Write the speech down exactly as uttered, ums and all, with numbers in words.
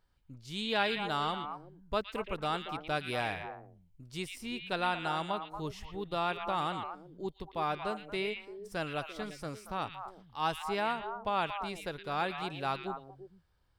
जी आई नाम पत्र प्रदान कीता गेआ ऐ, जिसी कला नामक खुशबूदार धान उत्पादन ते संरक्षण संस्था आसेआ भारती सरकार गी लागू